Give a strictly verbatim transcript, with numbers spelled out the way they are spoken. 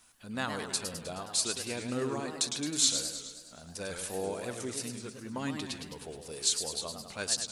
And now it turned out that he had no right to do so, and therefore everything that reminded him of all this was unpleasant.